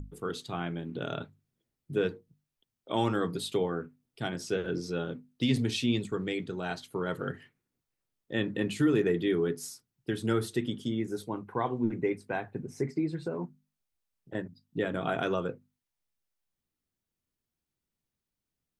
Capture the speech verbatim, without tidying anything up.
the first time, and uh, the owner of the store kind of says, uh, these machines were made to last forever. And and truly they do. It's there's no sticky keys. This one probably dates back to the sixties or so. And yeah, no, I, I love it.